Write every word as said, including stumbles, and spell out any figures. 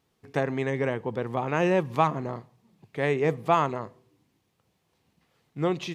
il termine greco per vana, ed è vana, ok? È vana. Non ci